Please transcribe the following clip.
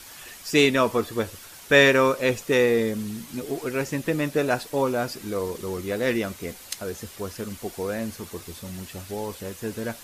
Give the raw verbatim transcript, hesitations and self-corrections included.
Sí, no, por supuesto. Pero este u- recientemente las olas lo, lo volví a leer y aunque a veces puede ser un poco denso porque son muchas voces, etcétera,